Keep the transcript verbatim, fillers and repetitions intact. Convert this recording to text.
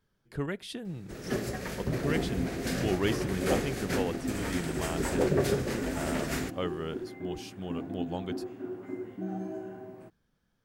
Correction, well, the correction more recently, I think the volatility in the market um, over a more, more, more longer term.